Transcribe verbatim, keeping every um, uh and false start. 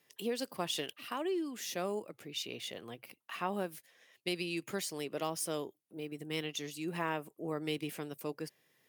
Here's a question. How do you show appreciation? Like, how have maybe you personally, but also maybe the managers you have, or maybe from the focus